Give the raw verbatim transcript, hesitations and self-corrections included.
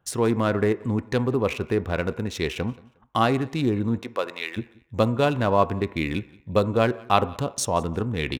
വിസ്രോയിമാരുടെ നൂറ്റമ്പത് വർഷത്തെ ഭരണത്തിന് ശേഷം ആയിരത്തി എഴുന്നൂറ്റി പതിനേഴിൽ ബംഗാൾ നവാബിന്റെ കീഴിൽ ബംഗാൾ അർദ്ധ സ്വാതന്ത്ര്യം നേടി.